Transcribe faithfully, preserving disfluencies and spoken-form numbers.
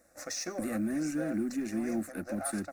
Wiemy, że ludzie żyją w epoce